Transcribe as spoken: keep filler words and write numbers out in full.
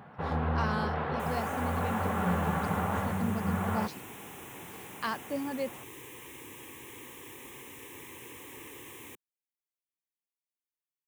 A jako já se nedivím tomu, že se vlastně tomuhle tomu daří. A tyhle věci